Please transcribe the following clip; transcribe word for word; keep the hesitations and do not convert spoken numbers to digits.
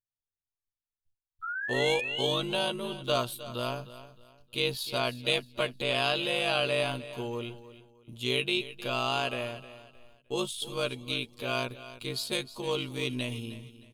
ਉਹ ਉਹਨਾਂ ਨੂੰ ਦੱਸਦਾ ਕਿ ਸਾਡੇ ਪਟਿਆਲੇ ਆਲਿਆਂ ਕੋਲ ਜਿਹੜੀ ਕਾਰ ਐ ਉਸ ਵਰਗੀ ਕਾਰ ਕਿਸੇ ਕੋਲ ਵੀ ਨਹੀਂ।